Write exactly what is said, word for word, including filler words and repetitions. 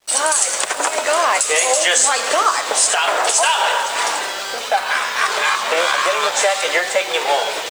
God. Oh my God. Okay, oh just my God. Stop it. Stop it. Okay, I'm getting the check and you're taking him home.